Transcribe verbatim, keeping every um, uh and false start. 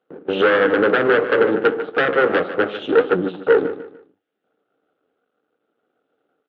że monogamy stanowi podstawę własności osobistej.